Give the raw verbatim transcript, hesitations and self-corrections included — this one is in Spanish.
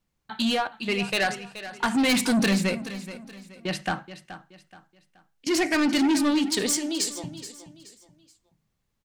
I A y le dijeras, hazme esto en tres D. Ya está. Es exactamente el mismo bicho, es el mismo.